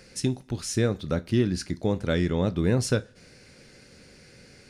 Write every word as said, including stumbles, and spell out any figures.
cinco por cento daqueles que contraíram a doença